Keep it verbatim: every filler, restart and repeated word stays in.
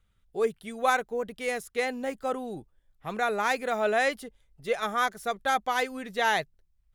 ओहि QR कोडकेँ scan नहि करू। हमरा लागि रहल अछि जे अहाँक सबटा पाइ उड़ि जायत।